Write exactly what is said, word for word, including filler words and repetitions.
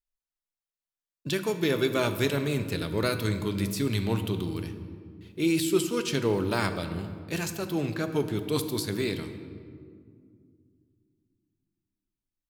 Giacobbe aveva veramente lavorato in condizioni molto dure e il suo suocero Labano era stato un capo piuttosto severo.